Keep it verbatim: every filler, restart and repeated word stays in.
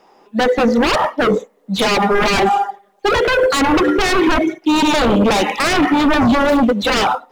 This is what his job was. So let us understand his feeling, like as he was doing the job.